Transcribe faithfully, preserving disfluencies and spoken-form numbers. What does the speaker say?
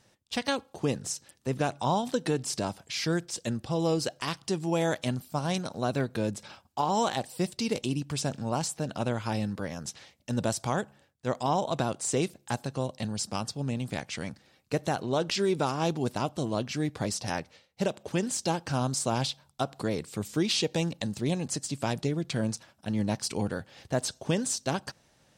Check out Quince. They've got all the good stuff, shirts and polos, activewear, and fine leather goods, all at fifty to eighty percent less than other high-end brands. And the best part? They're all about safe, ethical, and responsible manufacturing. Get that luxury vibe without the luxury price tag. Hit up quince.com slash upgrade for free shipping and three sixty-five day returns on your next order. That's quince dot com.